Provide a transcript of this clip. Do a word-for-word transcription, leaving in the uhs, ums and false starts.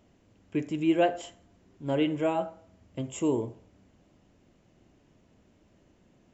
Pritiviraj Narendra and Choor